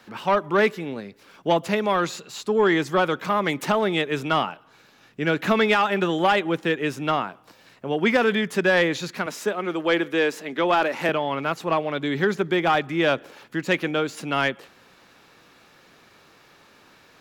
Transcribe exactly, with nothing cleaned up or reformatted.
heartbreakingly. While Tamar's story is rather calming, telling it is not. You know, coming out into the light with it is not. And what we got to do today is just kind of sit under the weight of this and go at it head on, and that's what I want to do. Here's the big idea, if you're taking notes tonight.